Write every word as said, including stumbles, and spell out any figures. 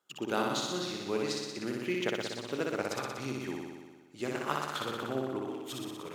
گودامس منز ینہٕ وٲلس انوینٹری چیکس متعلق رژھاہ بیم ہیُو ینہٕ اتھ خبر کمو لوٗکو ژوٗر کٔر۔